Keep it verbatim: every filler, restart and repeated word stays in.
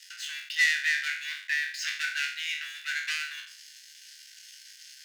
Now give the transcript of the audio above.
San Pieve, Belmonte, San Bernardino, Verbano.